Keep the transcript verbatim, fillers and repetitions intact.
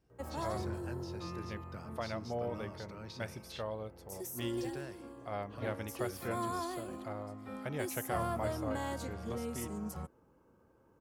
Find out more, they can message Scarlett or me um, if you have any questions. Um, and yeah, check out my site, which is Lustbeat.